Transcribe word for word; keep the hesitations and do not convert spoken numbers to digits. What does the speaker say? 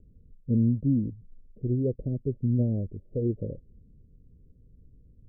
Indeed, could he accomplish now to save her?